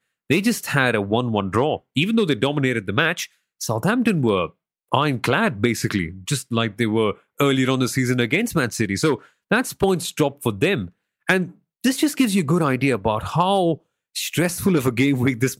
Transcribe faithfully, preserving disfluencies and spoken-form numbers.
They just had a one one draw. Even though they dominated the match, Southampton were ironclad, basically, just like they were earlier on the season against Man City. So that's points dropped for them. And this just gives you a good idea about how stressful of a game week this